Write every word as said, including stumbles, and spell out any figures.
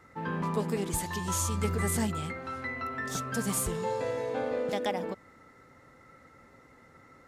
僕より先に死んでくださいね。きっとですよ。だから